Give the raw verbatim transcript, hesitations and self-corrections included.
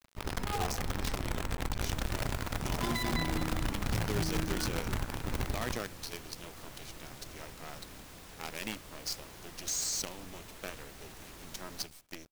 was initially a competition. Um, there's a there's a large argument to say there's no competition down to the iPad at any price level. They're just so much better in terms of the